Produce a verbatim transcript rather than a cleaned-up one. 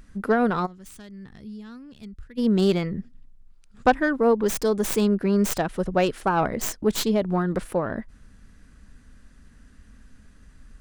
grown all of a sudden a young and pretty maiden. But her robe was still the same green stuff with white flowers, which she had worn before.